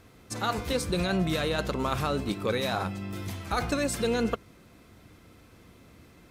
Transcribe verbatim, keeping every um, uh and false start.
Artis dengan biaya termahal di Korea. Aktris dengan